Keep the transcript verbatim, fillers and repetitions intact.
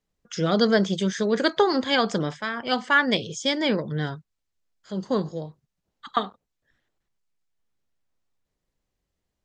主要的问题就是我这个动态要怎么发，要发哪些内容呢？很困惑。